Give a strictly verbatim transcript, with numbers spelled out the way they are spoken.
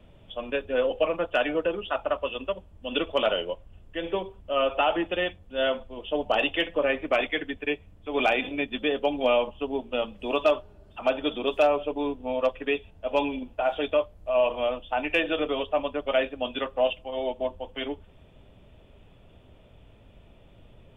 संध्या अपराह चार घंटे सातटा पर्यंत मंदिर खोला रहिबो किंतु ता भितरे सब बारिकेड कराई बारिकेड भितरे सब लाइन ने जिबे एवं सब दूरता सामाजिक दूरता सब रखिबे एवं ता सहित सैनिटाइजर व्यवस्था मध्य कराई मंदिर ट्रस्ट बोर्ड पक्षरु